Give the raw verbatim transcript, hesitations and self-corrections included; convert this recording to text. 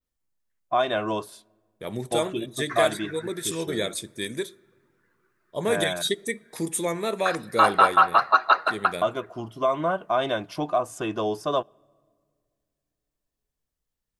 Aynen Ross. Ya muhtemelen Okyanus'un Jack gerçek kalbi olmadığı için o da taşıyordu. gerçek değildir. Ama He. gerçekte kurtulanlar vardı galiba yine gemiden. Aga kurtulanlar aynen çok az sayıda olsa da